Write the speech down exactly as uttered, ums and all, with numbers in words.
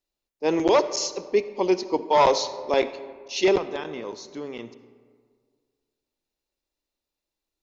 then what's a big political boss like Sheila Daniels doing in